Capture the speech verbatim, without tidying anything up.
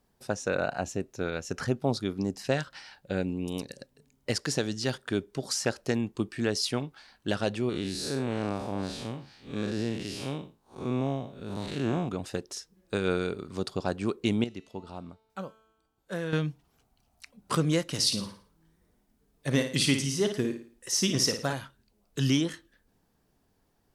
Face à à cette, heu, à cette réponse que vous venez de faire, hem, est-ce que ça veut dire que pour certaines populations, la radio est longue en fait? Heu, votre radio émet des programmes? Alors, euh, première question. Eh bien, je disais que s'il ne sait pas lire